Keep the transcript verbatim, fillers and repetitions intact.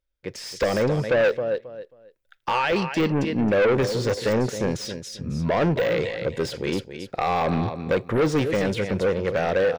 It's stunning, it's stunning but, but I didn't, didn't know this was a thing since, since Monday of this week. Um, like, Grizzly fans were complaining about it.